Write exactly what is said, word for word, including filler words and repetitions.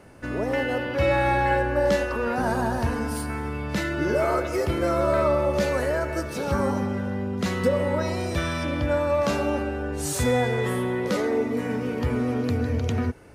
When a blind man cries, Lord, you know at the tone, don't we know,